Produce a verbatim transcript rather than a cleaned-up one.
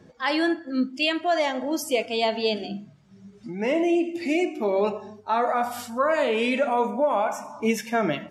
Hay un tiempo de angustia que ya viene. Many people are afraid of what is coming.